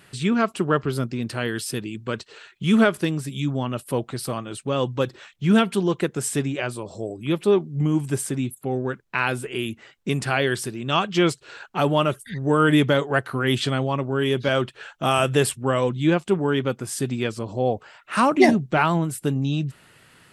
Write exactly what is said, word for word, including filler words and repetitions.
You have to represent the entire city, but you have things that you want to focus on as well. But you have to look at the city as a whole. You have to move the city forward as a entire city, not just I want to worry about recreation. I want to worry about uh, this road. You have to worry about the city as a whole. How do yeah. you balance the need